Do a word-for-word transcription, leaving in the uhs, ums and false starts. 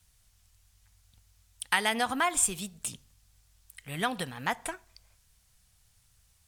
À la normale, c'est vite dit. Le lendemain matin,